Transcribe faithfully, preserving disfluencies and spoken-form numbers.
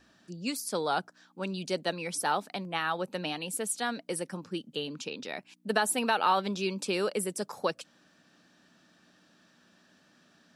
used to look when you did them yourself, and now with the Mani system is a complete game changer. The best thing about Olive and June too is it's a quick